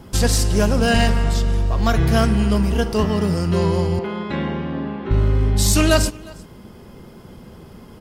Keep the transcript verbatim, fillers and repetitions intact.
Se esquí a lo lejos va marcando mi retorno. Son las